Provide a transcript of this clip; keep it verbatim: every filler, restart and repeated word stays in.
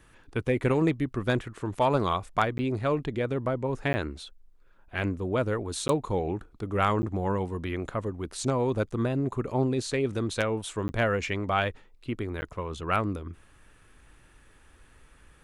that they could only be prevented from falling off by being held together by both hands. And the weather was so cold, the ground moreover being covered with snow, that the men could only save themselves from perishing by keeping their clothes around them.